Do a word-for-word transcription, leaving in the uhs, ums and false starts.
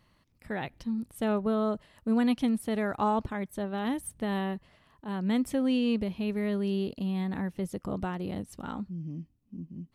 Correct. So we'll we want to consider all parts of us, the uh, mentally, behaviorally, and our physical body as well. Mm-hmm. Mm-hmm.